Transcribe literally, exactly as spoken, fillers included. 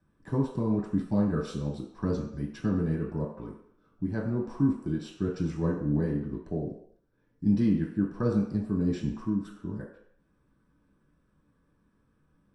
The coast on which we find ourselves at present may terminate abruptly. We have no proof that it stretches right away to the pole. Indeed, if your present information proves correct,